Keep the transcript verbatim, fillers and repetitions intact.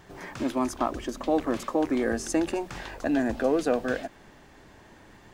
There's one spot which is cold, where it's cold, the air is sinking, and then it goes over.